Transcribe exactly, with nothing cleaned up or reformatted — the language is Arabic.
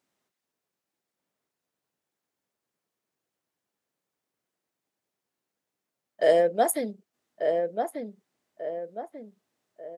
آآ مثلًا، آآ مثلًا، آآ مثلًا، آآ